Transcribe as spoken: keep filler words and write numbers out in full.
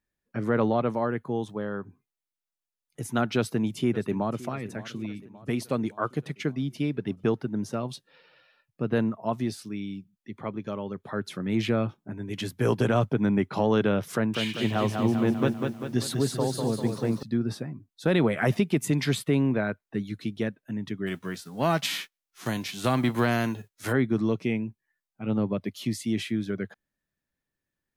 I've read a lot of articles where it's not just an E T A that they modify, it's actually based on the architecture of the E T A, but they built it themselves. But then obviously they probably got all their parts from Asia, and then they just build it up, and then they call it a French, French in-house, in-house movement. But, but, but the Swiss also have been claimed to do the same. So anyway, I think it's interesting that, that you could get an integrated bracelet watch, French zombie brand, very good looking. I don't know about the Q C issues or their